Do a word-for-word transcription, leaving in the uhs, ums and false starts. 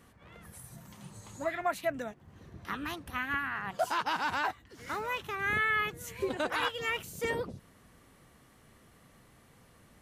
Look at my skin doing. Oh my god. Oh my god. I like so